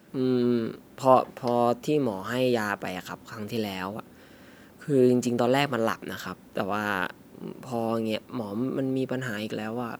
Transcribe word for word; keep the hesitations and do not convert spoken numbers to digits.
อืมพอพอที่หมอให้ยาไปอะครับครั้งที่แล้วอะคือจริงๆตอนแรกมันหลับนะครับแต่ว่าอืมพออย่างเงี้ยหมอมันมีปัญหาอีกแล้วอะ